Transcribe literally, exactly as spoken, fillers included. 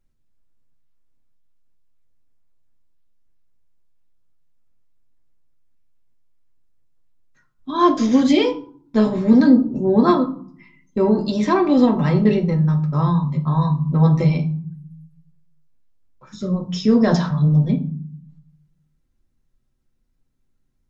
아, 누구지? 내가 워낙, 워낙, 여, 이 사람 저 사람 많이 들이댔나 보다. 내가 너한테. 그래서 기억이 잘 안 나네?